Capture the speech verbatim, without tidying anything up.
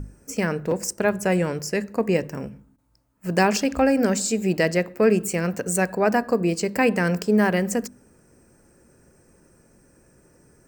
policjantów sprawdzających kobietę. W dalszej kolejności widać, jak policjant zakłada kobiecie kajdanki na ręce